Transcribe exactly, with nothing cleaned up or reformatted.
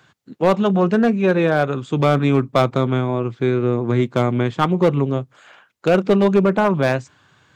बहुत लोग बोलते हैं ना कि अरे यार सुबह नहीं उठ पाता मैं, और फिर वही काम है शाम को कर लूंगा। कर तो लोगे बेटा वैसे